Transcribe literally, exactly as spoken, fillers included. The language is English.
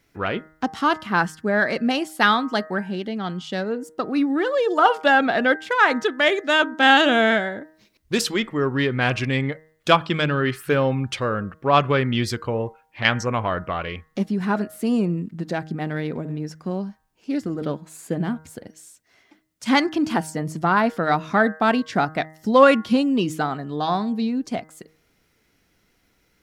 right? A podcast where it may sound like we're hating on shows, but we really love them and are trying to make them better. This week, we're reimagining documentary film turned Broadway musical, Hands on a Hard Body. If you haven't seen the documentary or the musical, here's a little synopsis. Ten contestants vie for a hard body truck at Floyd King Nissan in Longview, Texas.